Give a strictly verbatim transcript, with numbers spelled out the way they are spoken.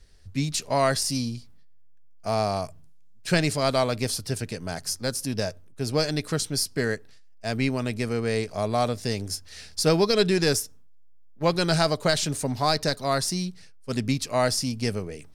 Beach R C, uh, twenty-five dollars gift certificate max. Let's do that because we're in the Christmas spirit and we want to give away a lot of things. So we're going to do this. We're going to have a question from High Tech R C for the Beach R C giveaway.